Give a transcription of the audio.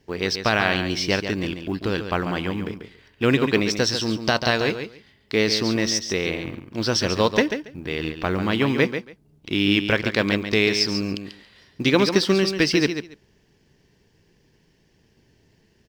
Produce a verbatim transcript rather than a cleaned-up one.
güey, es para iniciarte en el culto del palo mayombe. Lo único que necesitas es un tata, güey, que es un, este, un sacerdote del palo mayombe, y prácticamente es un, digamos que es una especie de